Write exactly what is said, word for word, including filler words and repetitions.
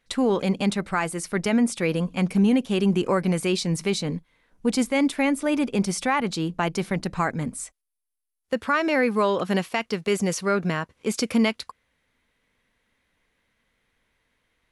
tool in enterprises for demonstrating and communicating the organization's vision, which is then translated into strategy by different departments. The primary role of an effective business roadmap is to connect